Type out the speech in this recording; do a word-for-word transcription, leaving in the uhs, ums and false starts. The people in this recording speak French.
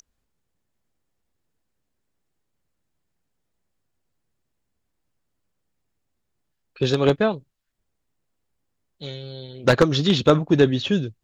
Que j'aimerais perdre? Hum, bah comme j'ai dit, j'ai pas beaucoup d'habitude.